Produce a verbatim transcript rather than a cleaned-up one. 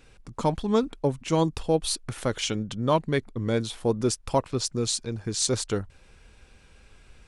The compliment of John Thorpe's affection did not make amends for this thoughtlessness in his sister.